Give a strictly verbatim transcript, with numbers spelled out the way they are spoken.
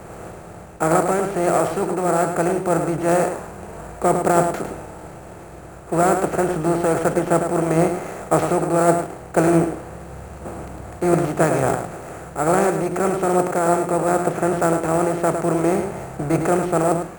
आगापन से अशोक द्वारा कलिंग पर विजय का प्राप्त हुआ। तो फ्रेंड्स दो सौ इकसठ ईसा पूर्व में अशोक द्वारा कलिंग युद्ध जीता गया। अगला है विक्रम संवत का आरंभ कब हुआ। तो फ्रेंड्स अंठावन ईसा पूर्व में विक्रम संवत